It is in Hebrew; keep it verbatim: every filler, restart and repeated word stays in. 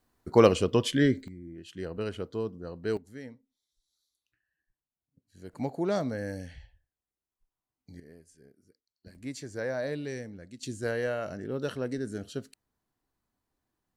בכל הרשתות שלי, כי יש לי הרבה רשתות והרבה עוקבים, וכמו כולם, זה, זה, להגיד שזה היה אלם, להגיד שזה היה, אני לא יודע איך להגיד את זה, אני חושב